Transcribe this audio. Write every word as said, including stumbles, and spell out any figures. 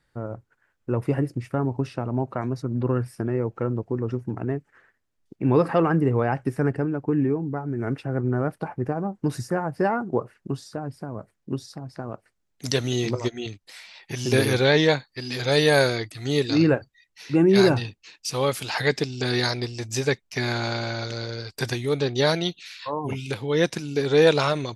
آه، لو في حديث مش فاهم اخش على موقع مثلا الدرر السنيه والكلام ده كله اشوف معناه. الموضوع اتحول عندي لهوايه، قعدت سنه كامله كل يوم بعمل ما بعملش حاجه غير ان انا بفتح بتاع ده نص ساعه ساعه واقف، نص ساعه ساعه واقف، نص ساعه ساعه واقف. جميل والله العظيم جميل. بحب كده. القراية القراية جميلة. جميله جميله. يعني سواء في الحاجات اللي يعني اللي تزيدك آه، تدينا يعني، اه والهوايات القراية العامة